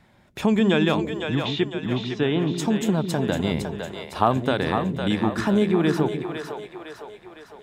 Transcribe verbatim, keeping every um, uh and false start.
평균 연령 육십육 세인 청춘 합창단이 다음 달에 미국 카네기홀에서